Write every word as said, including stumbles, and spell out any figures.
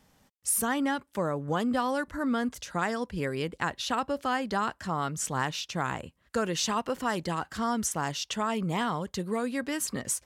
Sign up for a one dollar per month trial period at shopify.com slash try. Go to shopify.com slash try now to grow your business,